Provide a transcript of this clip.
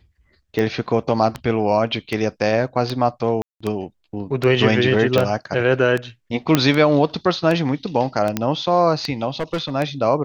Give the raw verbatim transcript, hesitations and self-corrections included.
Que ele ficou tomado pelo ódio, que ele até quase matou do, o, O Duende Duende Verde Verde lá, lá, é cara. verdade. Inclusive é um outro personagem muito bom, cara. Não só assim, não só o personagem da obra,